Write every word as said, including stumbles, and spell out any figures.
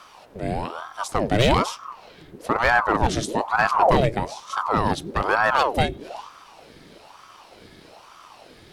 de estanterías, formadas por dos estructuras metálicas situadas paralelamente